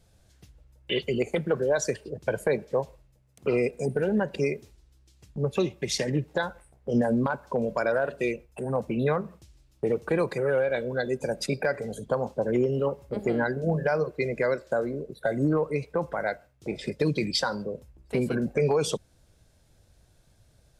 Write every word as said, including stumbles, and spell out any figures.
El ejemplo que das es, es perfecto. Eh, el problema es que no soy especialista en ANMAT como para darte una opinión, pero creo que debe haber alguna letra chica que nos estamos perdiendo, porque uh-huh. en algún lado tiene que haber salido, salido esto para que se esté utilizando. Sí, Siempre sí. tengo eso.